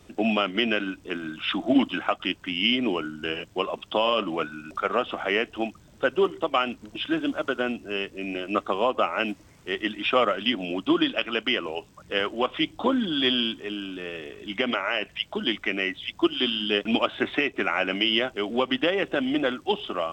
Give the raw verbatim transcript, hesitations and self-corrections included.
هم من الشهود الحقيقيين والأبطال والكرسوا حياتهم، فدول طبعا مش لازم أبدا نتغاضى عن الإشارة إليهم، ودول الأغلبية العظمى. وفي كل الجماعات، في كل الكنائس، في كل المؤسسات العالمية، وبداية من الأسرة